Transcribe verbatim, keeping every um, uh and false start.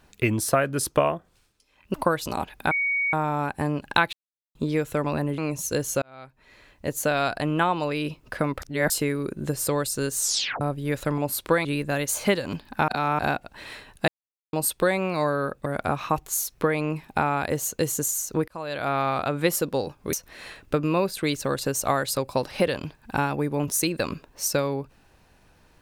inside the spa? Of course not. Uh, uh, and actually, geothermal energy is a it's a anomaly compared to the sources of geothermal spring that is hidden. Uh, uh, a geothermal spring or, or a hot spring uh, is is this, we call it a, a visible resource, but most resources are so-called hidden. Uh, we won't see them. So